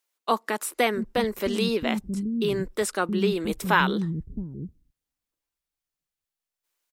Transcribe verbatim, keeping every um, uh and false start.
och att stämpeln för livet inte ska bli mitt fall.